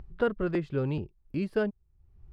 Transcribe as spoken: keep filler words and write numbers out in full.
ఉత్తర్ ప్రదేశ్ లోని ఈశాన్య